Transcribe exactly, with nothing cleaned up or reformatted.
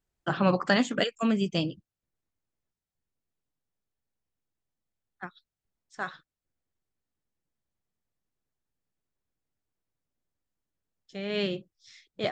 صح، ما بقتنعش باي كوميدي تاني. صح. صح. اوكي.